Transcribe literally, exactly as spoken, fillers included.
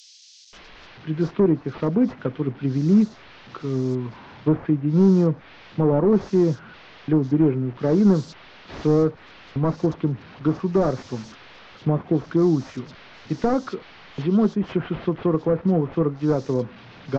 Предыстория тех событий, которые привели к воссоединению Малороссии, левобережной Украины с московским государством, с Московской Русью. Итак, зимой тысяча шестьсот сорок восьмого — сорок девятого